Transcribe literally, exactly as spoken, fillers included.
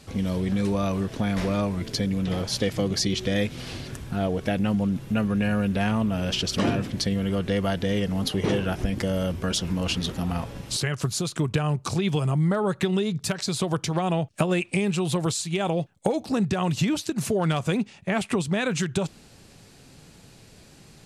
You know, we knew uh, we were playing well. We were continuing to stay focused each day. Uh, with that number number narrowing down, uh, it's just a matter of continuing to go day by day, and once we hit it, I think a burst of emotions will come out. San Francisco down Cleveland. American League, Texas over Toronto. L A Angels over Seattle. Oakland down Houston four nothing. Astros manager Dustin